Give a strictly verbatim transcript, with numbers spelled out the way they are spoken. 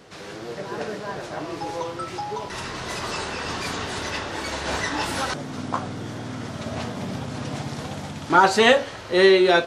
মাসে এই